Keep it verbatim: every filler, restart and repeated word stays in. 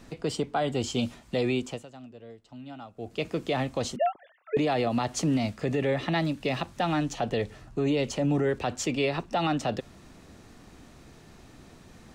깨끗이 빨듯이 레위 제사장들을 정련하고 깨끗게 할 것이다. 그리하여 마침내 그들을 하나님께 합당한 자들, 의의 제물을 바치기에 합당한 자들